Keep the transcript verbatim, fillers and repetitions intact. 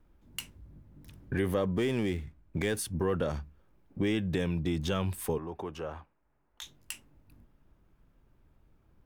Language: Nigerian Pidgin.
River Benue get brother wey dem dey jam for Lokoja.